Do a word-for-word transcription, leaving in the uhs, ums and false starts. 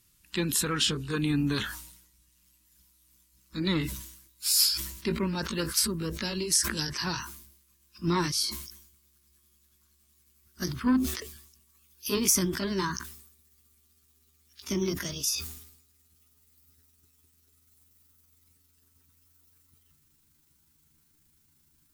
અત્યંત સરળ શબ્દની અંદર, અને તે પણ માત્ર એકસો બેતાલીસ ગાથામાં જ અદભુત એવી સંકલના તેમને કરી છે.